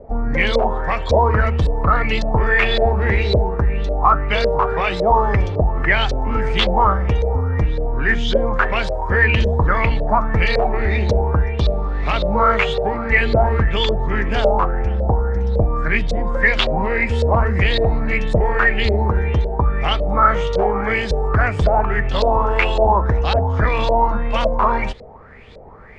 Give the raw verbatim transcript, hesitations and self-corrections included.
Не успокоятся мистерии, опять вдвоем я и зима. Лежим в постели, ждем капели. Однажды не найду тебя среди всех дней своей недели. Однажды мы сказали то, о чем потом